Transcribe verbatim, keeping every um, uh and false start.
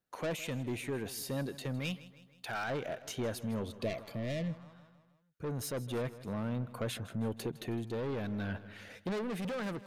question, be sure to send it to me, Ty at T S mules dot com. Put in the subject line, question for Mule Tip Tuesday. And, uh, you know, even if you don't have a